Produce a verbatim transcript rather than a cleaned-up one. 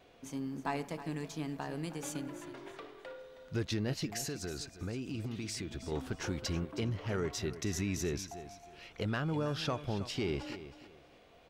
in biotechnology and biomedicine. The genetic scissors may even be suitable for treating inherited diseases. Emmanuelle Charpentier